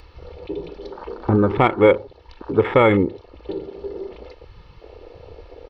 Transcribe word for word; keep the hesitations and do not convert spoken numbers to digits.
and the fact that the foam